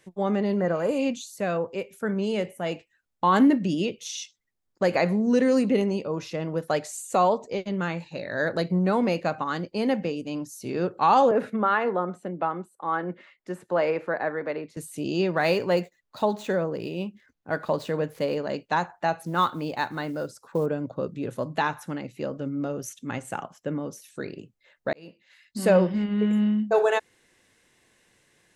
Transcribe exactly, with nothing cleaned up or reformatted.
woman in middle age. So it, for me, it's like on the beach, like I've literally been in the ocean with like salt in my hair, like no makeup on, in a bathing suit, all of my lumps and bumps on display for everybody to see, right? Like culturally, our culture would say like that, that's not me at my most quote unquote beautiful. That's when I feel the most myself, the most free, right? So, mm-hmm. so when I